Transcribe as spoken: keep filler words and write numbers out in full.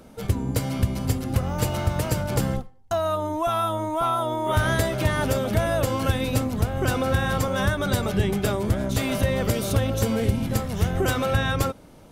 Ding dong, she's every saint to me.